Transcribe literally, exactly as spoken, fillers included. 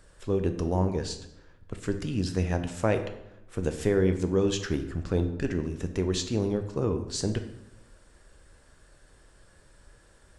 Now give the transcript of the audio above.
floated the longest, but for these they had to fight, for the fairy of the rose tree complained bitterly that they were stealing her clothes, and